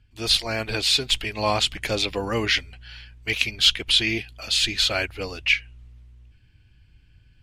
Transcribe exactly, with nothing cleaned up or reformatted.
This land has since been lost because of erosion, making Skipsea a seaside village.